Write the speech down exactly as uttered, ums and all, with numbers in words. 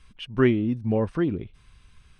breathe more freely.